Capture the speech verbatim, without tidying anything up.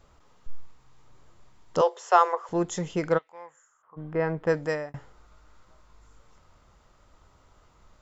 топ самых лучших игроков ген тэ дэ